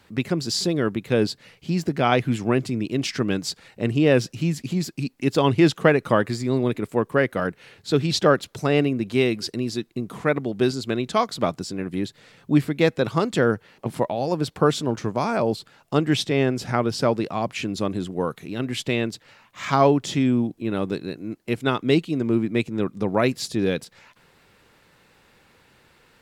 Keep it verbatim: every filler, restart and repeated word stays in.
becomes a singer because he's the guy who's renting the instruments, and he has he's he's he, it's on his credit card because he's the only one who can afford a credit card. So he starts planning the gigs, and he's an incredible businessman. He talks about this in interviews. We forget that Hunter, for all of his personal travails, understands how to sell the options on his work. He understands how to, you know, the, if not making the movie, making the, the rights to that.